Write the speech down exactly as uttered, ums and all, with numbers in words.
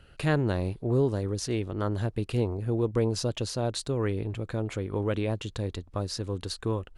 Can they, will they receive an unhappy king who will bring such a sad story into a country already agitated by civil discord?